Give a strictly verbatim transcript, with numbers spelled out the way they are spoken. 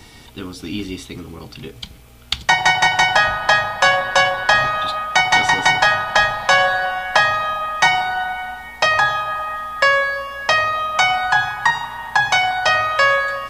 it was the easiest thing in the world to do. Just, just listen.